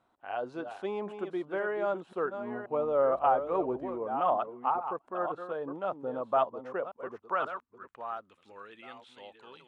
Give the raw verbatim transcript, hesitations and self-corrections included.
As it seems to be very uncertain whether I go with you or not, I prefer to say nothing about the trip for the present, replied the Floridian sulkily.